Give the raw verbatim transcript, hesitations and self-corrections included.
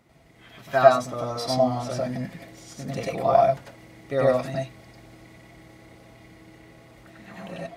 a thousandth of the song, so I can, it's going to take a while. Bear with me.